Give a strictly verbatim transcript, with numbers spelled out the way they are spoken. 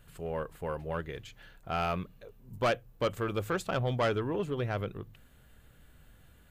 for for a mortgage. Um, but but for the first time home buyer, the rules really haven't